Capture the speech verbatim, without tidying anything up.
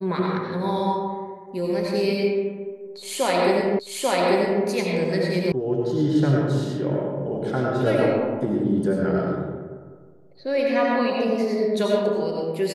马，然后有那些帅跟帅跟将的那些东国际象棋哦，我看一下它所以定义在哪里。所以它不一定是中国的，就是